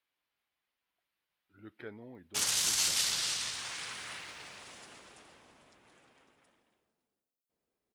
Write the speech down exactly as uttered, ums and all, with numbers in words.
Le canon est donc éteint.